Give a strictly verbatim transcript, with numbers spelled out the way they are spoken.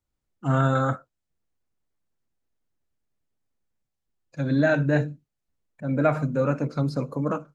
آه. طب اللاعب ده كان بيلعب في الدوريات الخمسة الكبرى.